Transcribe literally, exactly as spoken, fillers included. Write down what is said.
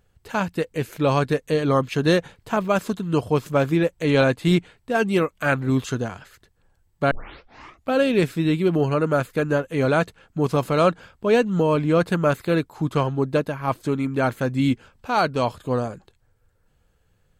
تحت اصلاحات اعلام شده توسط نخست وزیر ایالتی دنیل اندروز شده است. برای رسیدگی به بحران مسکن در ایالت، مسافران باید مالیات مسکن کوتاه مدت هفت و نیم درصدی پرداخت کنند.